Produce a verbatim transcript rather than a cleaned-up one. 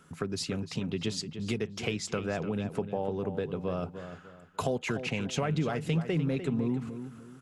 for this young team to just get a taste of that winning football, a little bit of a culture change. So I do. I think they make a move